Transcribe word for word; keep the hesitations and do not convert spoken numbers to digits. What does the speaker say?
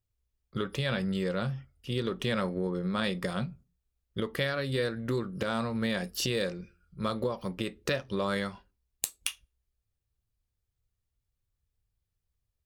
lutino anyira ki lutino awobe ma i gang, lukero yel dul dano me acel ma gwokogi tek loyo.